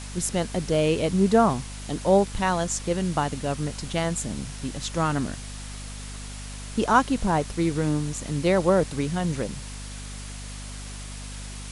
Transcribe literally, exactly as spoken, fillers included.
We spent a day at Meudon, an old palace given by the government to Janssen, the astronomer. He occupied three rooms, and there were three hundred.